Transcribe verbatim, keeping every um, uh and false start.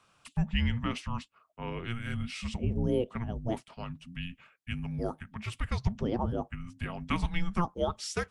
spooking investors, uh, and, and it's just overall kind of a rough time to be in the market. But just because the broader market is down doesn't mean that there aren't sectors